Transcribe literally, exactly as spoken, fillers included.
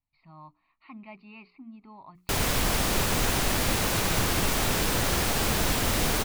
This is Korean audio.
그래서 한 가지의 승리도 얻지